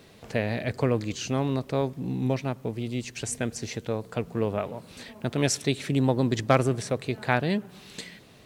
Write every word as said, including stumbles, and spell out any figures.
tę ekologiczną, no to można powiedzieć, przestępcy się to kalkulowało. Natomiast w tej chwili mogą być bardzo wysokie kary.